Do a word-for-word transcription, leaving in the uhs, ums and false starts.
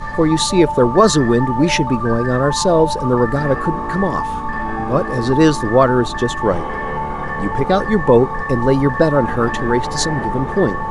For you see, if there was a wind, we should be going on ourselves, and the regatta couldn't come off. But as it is, the water is just right. You pick out your boat and lay your bet on her to race to some given point.